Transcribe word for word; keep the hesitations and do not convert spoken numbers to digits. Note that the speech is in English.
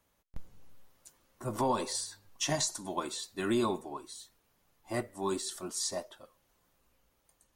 The voice: chest voice, the real voice; head voice falsetto.